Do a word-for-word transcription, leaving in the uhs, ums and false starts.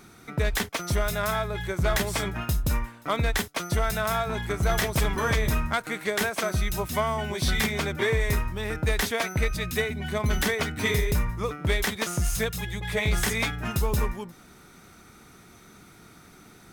That trying to holler cause I want some. I'm not trying to holler cause I want some bread. I could care less how she perform when she in the bed. Man, hit that track, catch a date and come and pay the kid. Look baby, this is simple, you can't see. You rollin' with